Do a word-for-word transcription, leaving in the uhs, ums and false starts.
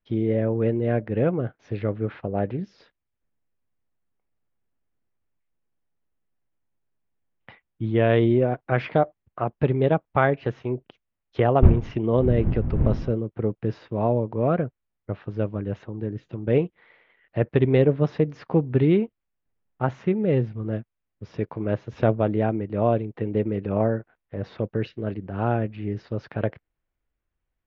que é o eneagrama. Você já ouviu falar disso? E aí, a- acho que a, a primeira parte, assim, que que ela me ensinou, né, e que eu tô passando pro pessoal agora, para fazer a avaliação deles também, é primeiro você descobrir a si mesmo, né? Você começa a se avaliar melhor, entender melhor, é, sua personalidade, suas características.